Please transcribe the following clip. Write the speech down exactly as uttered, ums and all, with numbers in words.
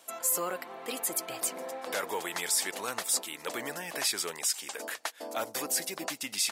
сорок тридцать пять. Торговый мир Светлановский напоминает о сезоне скидок. От двадцати до пятидесяти